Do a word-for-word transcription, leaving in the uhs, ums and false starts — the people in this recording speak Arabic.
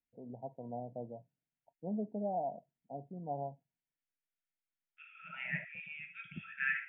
اللي حصل معايا كذا، ننزل كده عشرين مرة.